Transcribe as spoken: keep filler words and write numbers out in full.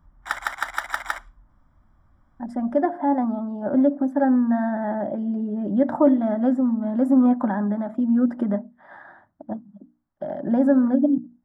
عشان كده فعلا يعني يقول لك مثلا آه، اللي يدخل لازم لازم ياكل، عندنا في بيوت كده. آه، لازم لازم.